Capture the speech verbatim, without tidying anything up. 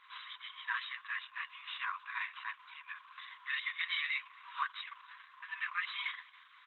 弟弟他现在是在女校，大概三年了，可能有点有点无法讲，但是没有关系。